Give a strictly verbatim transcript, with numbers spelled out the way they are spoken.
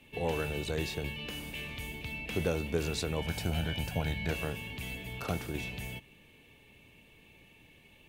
organization who does business in over two hundred twenty different countries.